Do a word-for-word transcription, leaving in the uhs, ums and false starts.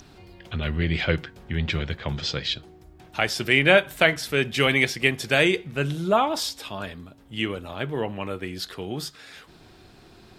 and I really hope you enjoy the conversation. Hi Sabina, thanks for joining us again today. The last time you and I were on one of these calls,